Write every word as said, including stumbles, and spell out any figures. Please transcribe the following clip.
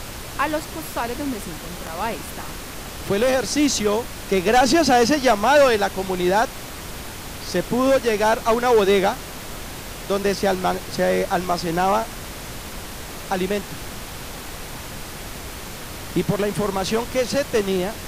a los costales donde se encontraba esta. Fue el ejercicio que gracias a ese llamado de la comunidad se pudo llegar a una bodega donde se, alma, se almacenaba alimento. Y por la información que se tenía,